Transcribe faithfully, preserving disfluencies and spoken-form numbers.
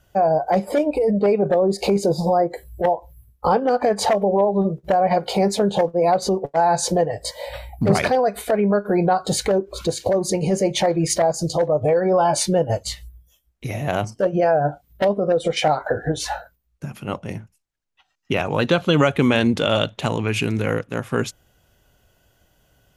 Uh, I think in David Bowie's case, it's like, well, I'm not going to tell the world that I have cancer until the absolute last minute. It was right. kind of like Freddie Mercury not disco- disclosing his H I V status until the very last minute. Yeah. So, yeah, both of those were shockers. Definitely. Yeah, well, I definitely recommend uh, television, their their first